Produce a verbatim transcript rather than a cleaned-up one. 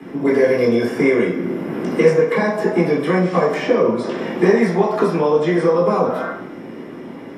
We're getting a new theory. As the cat in the drainpipe shows, that is what cosmology is all about.